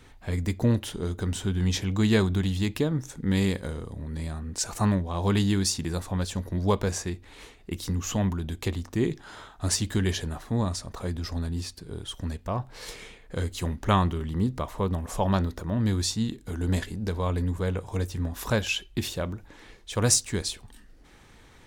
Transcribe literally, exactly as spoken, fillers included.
avec des contes euh, comme ceux de Michel Goya ou d'Olivier Kempf, mais euh, on est un certain nombre à relayer aussi les informations qu'on voit passer et qui nous semblent de qualité, ainsi que les chaînes info, hein, c'est un travail de journaliste, euh, ce qu'on n'est pas, euh, qui ont plein de limites, parfois dans le format notamment, mais aussi euh, le mérite d'avoir les nouvelles relativement fraîches et fiables sur la situation.